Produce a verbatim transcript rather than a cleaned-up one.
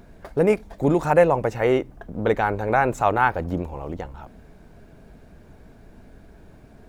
แล้วนี่คุณลูกค้าได้ลองไปใช้บริการทางด้านซาวน่ากับยิมของเราหรือยังครับ